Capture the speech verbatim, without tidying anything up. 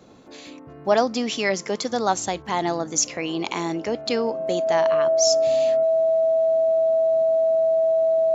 What I'll do here is go to the left side panel of the screen and go to Beta Apps.